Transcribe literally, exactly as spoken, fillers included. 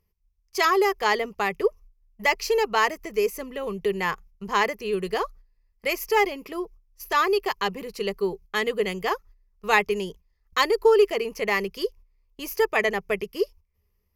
చాలా కాలం పాటు దక్షిణ భారతదేశంలో ఉంటున్న భారతీయుడుగా, రెస్టారెంట్లు స్థానిక అభిరుచులకు అనుగుణంగా వాటిని అనుకూలీకరించడానికి ఇష్టపడనప్పటికీ,